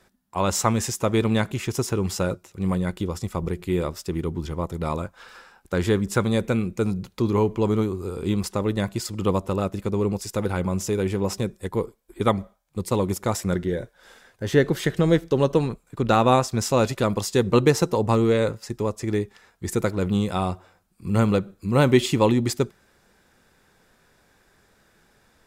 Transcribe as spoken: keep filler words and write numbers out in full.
ale sami si staví jenom nějakých šest set sedm set, oni mají nějaký vlastní fabriky a vlastně výrobu dřeva a tak dále. Takže víceméně ten, ten, tu druhou polovinu jim stavili nějaký subdodavatele a teďka to budou moci stavit Hymansi, takže vlastně jako je tam docela logická synergie. Takže jako všechno mi v tomhletom jako dává smysl, ale říkám, prostě blbě se to obhaduje v situaci, kdy vy jste tak levní a mnohem, lep, mnohem větší value byste